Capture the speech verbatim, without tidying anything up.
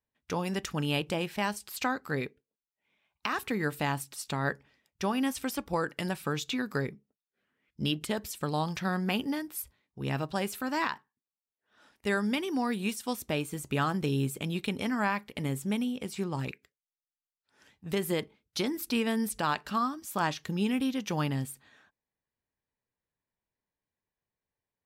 Join the twenty-eight day Fast Start group. After your fast start, join us for support in the first year group. Need tips for long-term maintenance? We have a place for that. There are many more useful spaces beyond these, and you can interact in as many as you like. Visit jenstevens.com slash community to join us.